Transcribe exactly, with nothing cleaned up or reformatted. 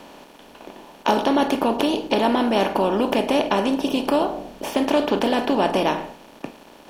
Automatikoki eraman beharko lukete adin txikiko zentro tutelatu batera.